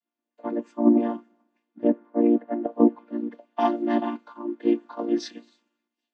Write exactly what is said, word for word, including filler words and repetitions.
California, they played in the Oakland Alameda County Coliseum.